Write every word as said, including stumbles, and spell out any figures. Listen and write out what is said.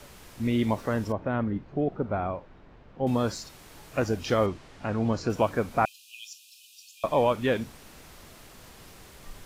me, my friends, my family talk about almost as a joke and almost as like a bad, oh yeah,